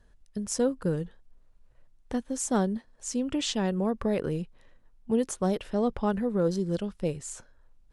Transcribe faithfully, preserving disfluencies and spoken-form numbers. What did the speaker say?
and so good that the sun seemed to shine more brightly when its light fell upon her rosy little face.